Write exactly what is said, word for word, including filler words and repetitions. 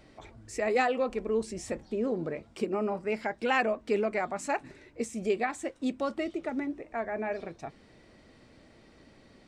Si hay algo que produce incertidumbre, que no nos deja claro qué es lo que va a pasar, es si llegase hipotéticamente a ganar el rechazo.